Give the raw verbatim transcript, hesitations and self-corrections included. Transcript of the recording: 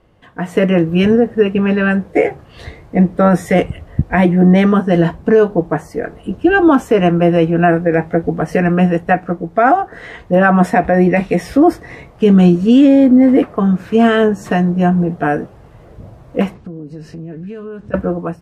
hacer el bien desde que me levanté. Entonces ayunemos de las preocupaciones. ¿Y qué vamos a hacer en vez de ayunar de las preocupaciones? En vez de estar preocupados, le vamos a pedir a Jesús que me llene de confianza en Dios mi Padre. Es tuyo, Señor. Yo veo esta preocupación.